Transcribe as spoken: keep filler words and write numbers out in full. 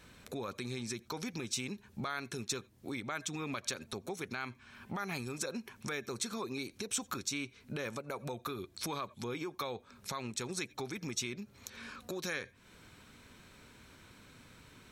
của tình hình dịch covid mười chín, Ban Thường trực Ủy ban Trung ương Mặt trận Tổ quốc Việt Nam ban hành hướng dẫn về tổ chức hội nghị tiếp xúc cử tri để vận động bầu cử phù hợp với yêu cầu phòng chống dịch covid mười chín. Cụ thể,